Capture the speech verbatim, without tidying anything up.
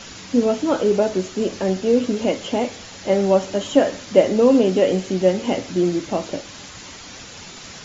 He was not able to sleep until he had checked and was assured that no major incident had been reported.